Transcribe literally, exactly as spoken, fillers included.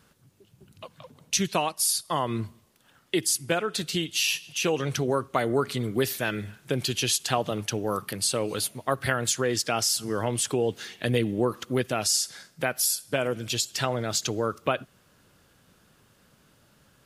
Two thoughts. Um, it's better to teach children to work by working with them than to just tell them to work. And so as our parents raised us, we were homeschooled, and they worked with us. That's better than just telling us to work. But